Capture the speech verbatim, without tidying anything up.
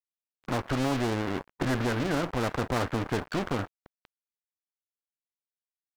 Alors tout le monde est, est le bienvenu hein, pour la préparation de cette soupe.